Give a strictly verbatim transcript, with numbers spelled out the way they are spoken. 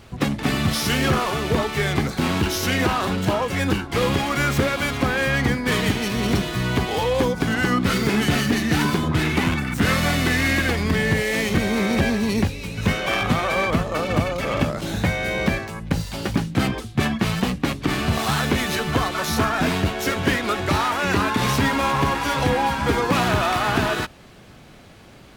You see I'm walking, you see I'm talking, notice everything in me. Oh, feel the need, feel the need in me. Ah, I need you by my side to be my guide. I can see my arms open wide.